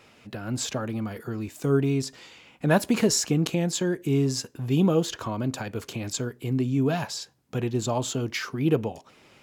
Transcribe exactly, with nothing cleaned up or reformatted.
done starting in my early thirties. And that's because skin cancer is the most common type of cancer in the U S, but it is also treatable.